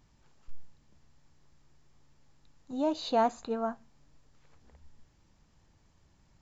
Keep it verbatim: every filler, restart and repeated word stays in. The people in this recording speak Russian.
я счастлива